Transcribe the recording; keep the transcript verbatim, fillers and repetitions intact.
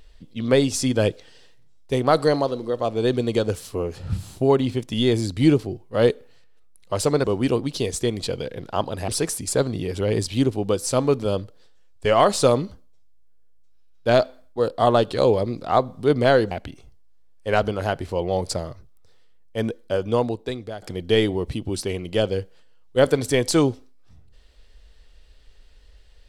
you may see like, dang, my grandmother and my grandfather, they've been together for forty, fifty years. It's beautiful, right? Or some of them, but we don't, we can't stand each other. And I'm unhappy sixty, seventy years, right? It's beautiful. But some of them, there are some that were, are like, yo, I'm, I've been married happy. And I've been unhappy for a long time. And a normal thing back in the day where people were staying together, we have to understand too,